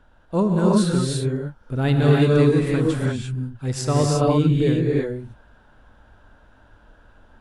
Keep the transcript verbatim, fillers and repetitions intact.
Oh no, sir, sir, but I know that they were Frenchmen. I saw them being buried.